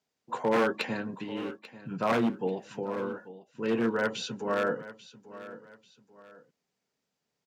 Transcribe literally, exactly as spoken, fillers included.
core can be valuable for later reservoir